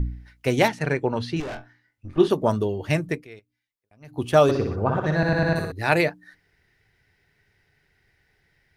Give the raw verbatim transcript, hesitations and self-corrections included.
que ya es reconocida. Incluso cuando gente que han escuchado dice, pero vas a tener área.